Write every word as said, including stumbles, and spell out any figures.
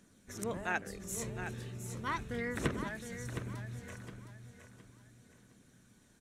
What batteries? What batteries? What batteries?